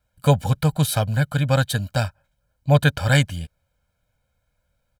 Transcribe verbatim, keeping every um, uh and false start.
ଏକ ଭୂତକୁ ସାମ୍ନା କରିବାର ଚିନ୍ତା ମୋତେ ଥରାଇ ଦିଏ।